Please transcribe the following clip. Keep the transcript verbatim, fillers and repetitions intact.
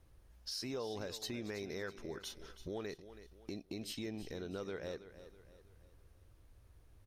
Seoul has two main airports, one at Incheon and another at